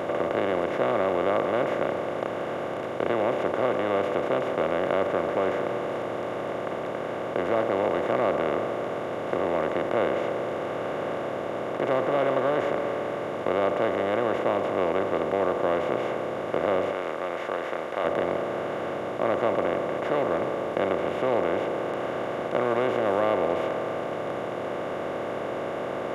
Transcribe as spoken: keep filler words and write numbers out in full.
heating with China without mentioning that he wants to cut U S defense spending after inflation. Exactly what we cannot do if we want to keep pace. He talked about immigration without taking any responsibility for the border crisis that has the administration packing unaccompanied children into facilities and releasing arrivals